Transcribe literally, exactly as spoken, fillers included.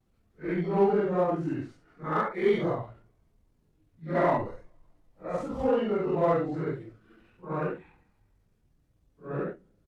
And you know that God exists. Not a God. Yahweh. That's the claim that the Bible's making. Right? Right?